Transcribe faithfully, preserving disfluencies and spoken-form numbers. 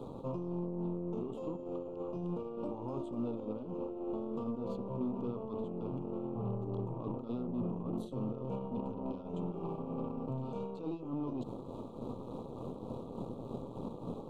दोस्तों बहुत सुंदर लग रहा है, अंदर से पूरी तरह पक चुका है और कलर भी बहुत सुंदर निकल के आ चुका है। चलिए हम लोग